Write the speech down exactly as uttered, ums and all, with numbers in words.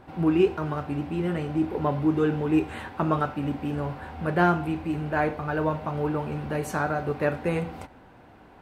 muli ang mga Pilipino, na hindi po mabudol muli ang mga Pilipino. Madam V P Inday, pangalawang Pangulong Inday Sara Duterte,